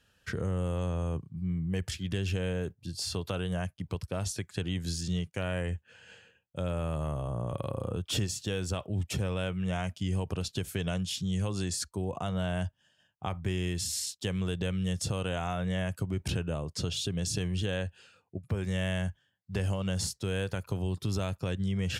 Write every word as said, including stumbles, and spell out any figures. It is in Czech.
mi přijde, že jsou tady nějaký podcasty, které vznikají uh, čistě za účelem nějakého prostě finančního zisku a ne aby s těm lidem něco reálně jakoby předal, což si myslím, že úplně dehonestuje takovou tu základní myšlenku.